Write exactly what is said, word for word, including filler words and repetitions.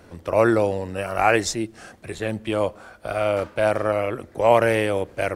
Controllo un'analisi, per esempio eh, per il cuore o per